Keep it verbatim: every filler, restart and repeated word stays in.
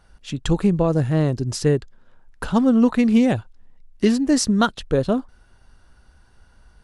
She took him by the hand and said, "Come and look in here. Isn't this much better?"